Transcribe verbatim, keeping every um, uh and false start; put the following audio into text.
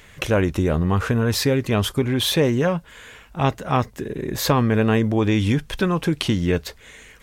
vinklar lite grann, om man generaliserar lite grann, skulle du säga att, att samhällena i både Egypten och Turkiet